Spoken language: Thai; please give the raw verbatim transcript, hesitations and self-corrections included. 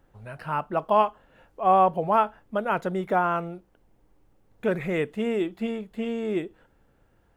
นะครับแล้วก็เอ่อผมว่ามันอาจจะมีการเกิดเหตุที่ที่ที่